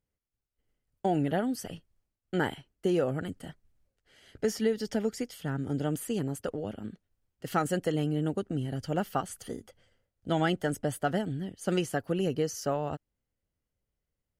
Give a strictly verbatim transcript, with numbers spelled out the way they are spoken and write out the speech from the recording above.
Ångrar hon sig? Nej, det gör hon inte. Beslutet har vuxit fram under de senaste åren. Det fanns inte längre något mer att hålla fast vid. De var inte ens bästa vänner, som vissa kollegor sa.